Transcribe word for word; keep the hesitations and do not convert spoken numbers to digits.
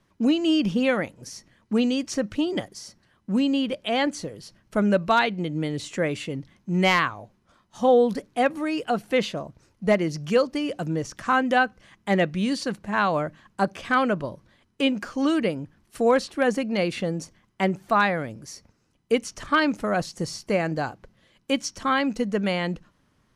We need hearings. We need subpoenas. We need answers from the Biden administration now. Hold every official that is guilty of misconduct and abuse of power accountable, including forced resignations and firings. It's time for us to stand up. It's time to demand